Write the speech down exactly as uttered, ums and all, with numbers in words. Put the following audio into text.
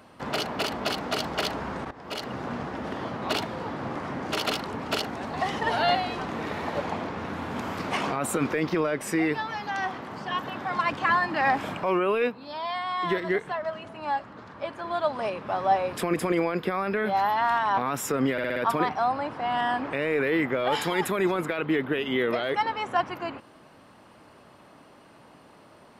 Awesome, thank you, Lexi. I'm going uh, shopping for my calendar. Oh, really? Yeah, you're, I'm gonna start releasing it. It's a little late, but like... twenty twenty-one calendar? Yeah. Awesome, yeah. yeah on my OnlyFans. Hey, there you go. twenty twenty-one's got to be a great year, right? It's going to be such a good